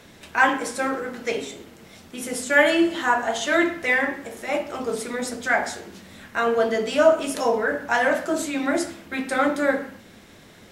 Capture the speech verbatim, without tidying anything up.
and store reputation. This strategy has a short-term effect on consumers' attraction, and when the deal is over, a lot of consumers return to their